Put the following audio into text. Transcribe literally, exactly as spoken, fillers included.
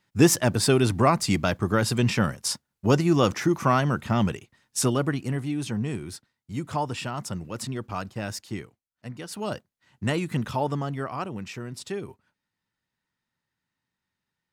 This episode is brought to you by Progressive Insurance. Whether you love true crime or comedy, celebrity interviews or news, you call the shots on what's in your podcast queue. And guess what? Now you can call them on your auto insurance too.